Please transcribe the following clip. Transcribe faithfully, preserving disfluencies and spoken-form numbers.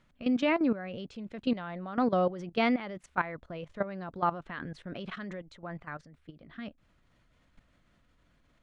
In January eighteen fifty-nine, Mauna Loa was again at its fire play, throwing up lava fountains from eight hundred to one thousand feet in height.